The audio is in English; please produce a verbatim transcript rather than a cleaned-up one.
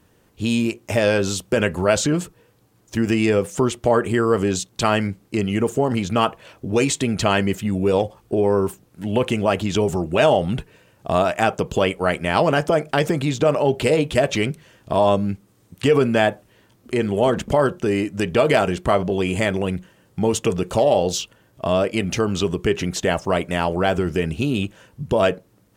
He has been aggressive through the uh, first part here of his time in uniform. He's not wasting time, if you will, or looking like he's overwhelmed uh, at the plate right now. And I think I think he's done okay catching, um, given that in large part the, the dugout is probably handling most of the calls uh, in terms of the pitching staff right now rather than he. But